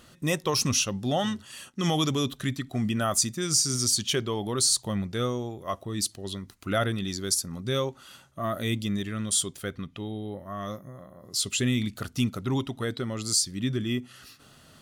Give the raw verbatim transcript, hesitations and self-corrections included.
Не е точно шаблон, но могат да бъдат открити комбинациите, да се засече долу-горе с кой модел, ако е използван популярен или известен модел, е генерирано съответното съобщение или картинка. Другото, което е, може да се види дали